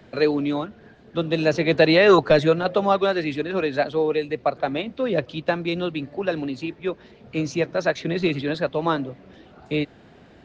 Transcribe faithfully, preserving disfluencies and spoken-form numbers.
reunión donde la Secretaría de Educación ha tomado algunas decisiones sobre, sobre el departamento y aquí también nos vincula al municipio en ciertas acciones y decisiones que está tomando. Eh,